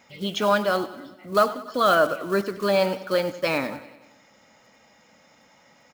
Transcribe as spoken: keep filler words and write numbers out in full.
He joined a local club, Ruther Glen, Glen Stairn.